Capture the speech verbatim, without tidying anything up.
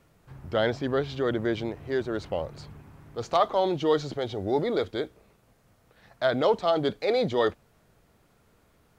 Dynasty versus Joy Division, here's the response. The Stockholm Joy suspension will be lifted. At no time did any Joy